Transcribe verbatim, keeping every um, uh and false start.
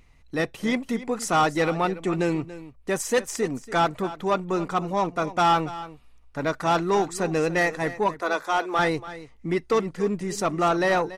และทีมที่ปรึกษาเยอรมันจุหนึ่งจะเสร็จสิ้นการทบทวนเบิ่งคำห้องต่างๆธนาคารโลกเสนอแนะให้พวกธนาคารใหม่มีต้นทุนที่สำราญแล้ว